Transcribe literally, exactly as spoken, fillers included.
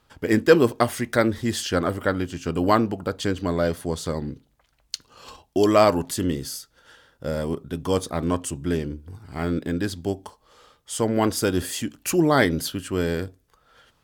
But in terms of African history and African literature, the one book that changed my life was um, Ola Rotimi's uh, The Gods Are Not to Blame. And in this book, someone said a few two lines which were